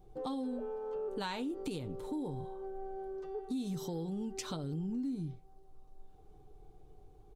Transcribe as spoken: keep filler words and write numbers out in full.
欧来点破，一红成绿。